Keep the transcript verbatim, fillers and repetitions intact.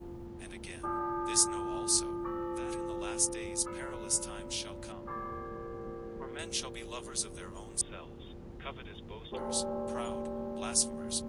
And again, this know also, that in the last days perilous times shall come. For men shall be lovers of their own selves, covetous, boasters, proud, blasphemers,